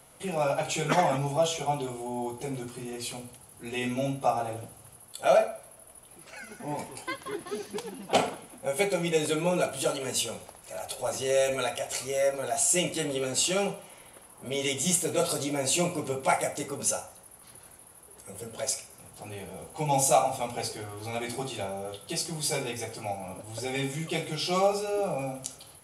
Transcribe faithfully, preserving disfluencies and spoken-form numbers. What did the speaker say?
Actuellement un ouvrage sur un de vos thèmes de prédilection, les mondes parallèles. Ah ouais? Oh. En fait, on vit dans un monde à plusieurs dimensions. Il y a la troisième, la quatrième, la cinquième dimension, mais il existe d'autres dimensions qu'on ne peut pas capter comme ça. Enfin, presque. Attendez, euh, comment ça, enfin presque? Vous en avez trop dit là. Qu'est-ce que vous savez exactement? Vous avez vu quelque chose? euh...